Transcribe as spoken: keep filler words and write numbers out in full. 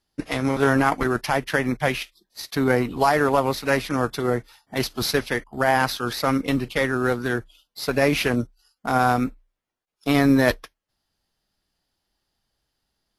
and whether or not we were titrating patients to a lighter level of sedation or to a, a specific R A S or some indicator of their sedation, um, and that